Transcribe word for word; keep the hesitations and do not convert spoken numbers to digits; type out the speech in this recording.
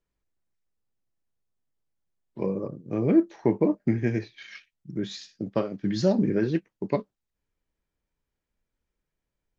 Euh, ah ouais, pourquoi pas? Mais je- ça me paraît un peu bizarre, mais vas-y, pourquoi pas?